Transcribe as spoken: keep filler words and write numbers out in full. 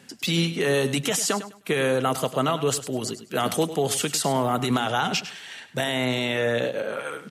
puis euh, des questions que l'entrepreneur doit se poser. Puis, entre autres, pour ceux qui sont en démarrage, ben euh,